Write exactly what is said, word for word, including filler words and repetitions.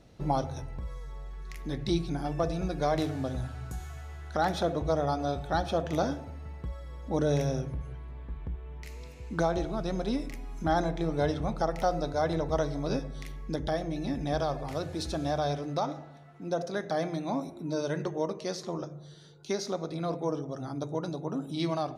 Mark. இந்த டீக்கு அது பார்த்திங்கன்னா இந்த காடி இருக்கும் பாருங்கள், கிராங்க் ஷாட் உட்கார அந்த கிராங்க் ஷாட்டில் ஒரு காடி இருக்கும், அதே மாதிரி மேக்னெட்லேயும் ஒரு காடி இருக்கும். கரெக்டாக அந்த காடியில் உட்கார வைக்கும்போது இந்த டைமிங்கு நேராக இருக்கும். அதாவது பிஸ்டன் நேராக இருந்தால் இந்த இடத்துல டைமிங்கும் இந்த ரெண்டு கோடும் கேஸில் உள்ள கேஸில் பார்த்திங்கன்னா ஒரு கோடு இருக்குது பாருங்கள், அந்த கோடு இந்த கோடு ஈவனாக இருக்கும்.